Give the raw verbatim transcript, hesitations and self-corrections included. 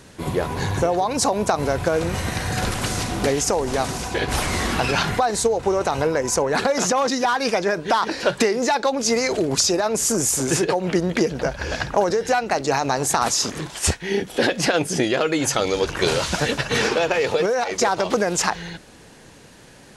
一样。这王宠长得跟雷兽一样，不然说我部都长跟雷兽一样，一直上去压力感觉很大，点一下攻击力五，血量四十，是工兵变的。我觉得这样感觉还蛮煞气的。那这样子你要立场怎么隔啊？那他也会。假的不能踩。